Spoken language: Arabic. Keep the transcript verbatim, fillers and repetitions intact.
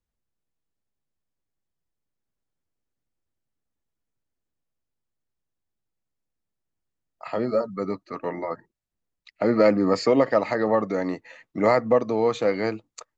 حبيب قلبي يا دكتور والله. حبيب قلبي، بس اقول لك على حاجه برضو يعني. الواحد برضو وهو شغال